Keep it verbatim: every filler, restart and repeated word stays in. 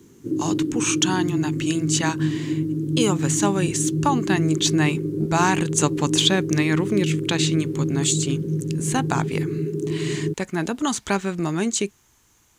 o odpuszczaniu napięcia i o wesołej, spontanicznej, bardzo potrzebnej również w czasie niepłodności zabawie. Tak na dobrą sprawę w momencie,